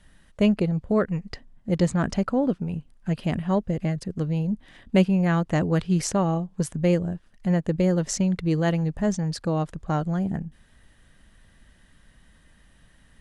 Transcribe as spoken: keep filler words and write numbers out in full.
think it important. It does not take hold of me. I can't help it, answered Levin, making out that what he saw was the bailiff, and that the bailiff seemed to be letting the peasants go off the plowed land.